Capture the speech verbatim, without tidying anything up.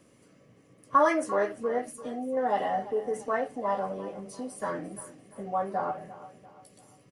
Hollingsworth lives in Murrieta with his wife Natalie and two sons and one daughter.